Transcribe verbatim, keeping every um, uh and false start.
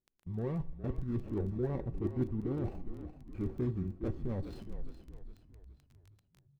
Moi, appuyé sur moi entre deux douleurs, je fais une patience.